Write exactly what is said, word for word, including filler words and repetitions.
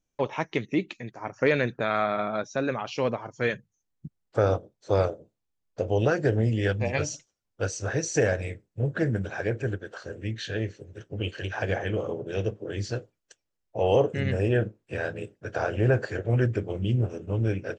واتحكم فيك انت حرفيا، انت سلم على الشهداء حرفيا. ف ف طب والله جميل يا ابني، فاهم. بس بس بحس يعني ممكن من الحاجات اللي بتخليك شايف ان ركوب الخيل حاجه حلوه او رياضه كويسه، حوار ان امم. هي يعني بتعلي لك هرمون الدوبامين وهرمون